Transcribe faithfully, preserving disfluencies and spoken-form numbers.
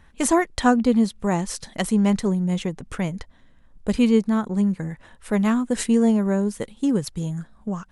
His heart tugged in his breast as he mentally measured the print, but he did not linger, for now the feeling arose that he was being watched.